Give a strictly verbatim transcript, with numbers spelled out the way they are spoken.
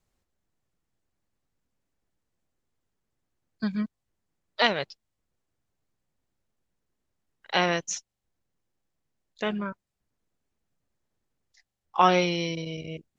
Hı hı. Evet. Evet. Değil mi? Ay.